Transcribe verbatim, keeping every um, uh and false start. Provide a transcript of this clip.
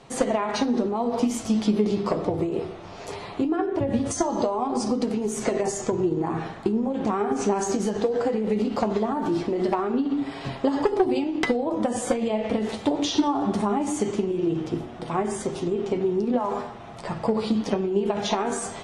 Se vračam domov tisti, ki veliko pove. Imam pravico do zgodovinskega spomina in morda, zlasti zato, ker je veliko mladih med vami, lahko povem to, da se je pred točno dvajsetimi leti, dvajset let je minilo, kako hitro mineva čas,